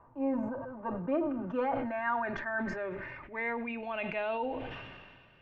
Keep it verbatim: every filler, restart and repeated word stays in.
is the big get now in terms of where we want to go